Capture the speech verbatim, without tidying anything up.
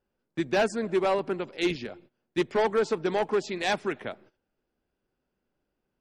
the dazzling development of Asia, the progress of democracy in Africa,